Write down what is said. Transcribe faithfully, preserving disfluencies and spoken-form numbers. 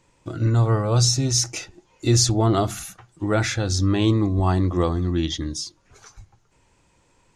Novorossiysk is one of Russia's main wine growing regions.